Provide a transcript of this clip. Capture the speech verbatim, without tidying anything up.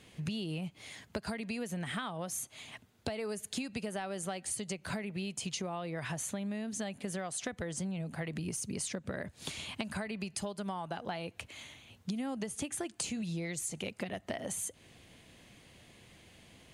B, but Cardi B was in the house. But it was cute because I was like, so did Cardi B teach you all your hustling moves? Like, because they're all strippers, and you know, Cardi B used to be a stripper. And Cardi B told them all that, like, you know, this takes like two years to get good at this.